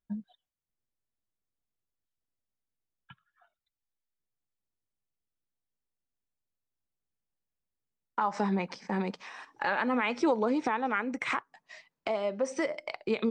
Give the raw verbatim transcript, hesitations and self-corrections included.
اه، فهماكي فهماكي. آه، انا معاكي والله، فعلا عندك حق. آه بس يعني